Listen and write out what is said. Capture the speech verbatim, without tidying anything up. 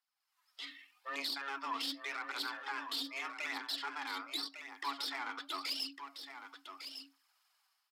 Ni senadors, ni representants, ni empleats federals, pot ser electors, pot ser electors.